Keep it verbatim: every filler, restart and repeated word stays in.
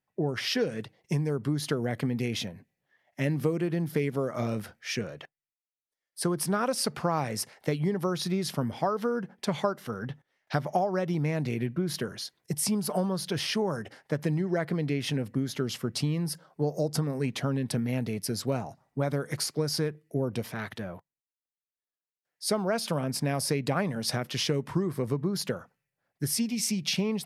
or should in their booster recommendation, and voted in favor of should. So it's not a surprise that universities from Harvard to Hartford have already mandated boosters. It seems almost assured that the new recommendation of boosters for teens will ultimately turn into mandates as well, whether explicit or de facto. Some restaurants now say diners have to show proof of a booster. The C D C changed